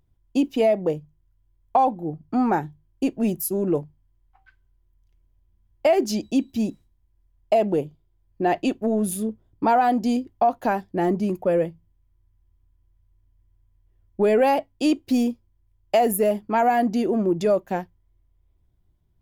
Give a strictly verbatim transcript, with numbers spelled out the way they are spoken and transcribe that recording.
ịpị egbe, ọgụ, mma, ịkpụ ite ụlọ. E ji ịpị egbe na ịkpụ ụzụ mara ndị Ọka na ndị Nkwere. Were ịpị eze mara ndị Ụmụdịọka.